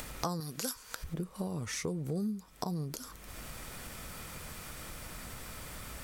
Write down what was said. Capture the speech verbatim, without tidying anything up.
ande. Du har så vond ande.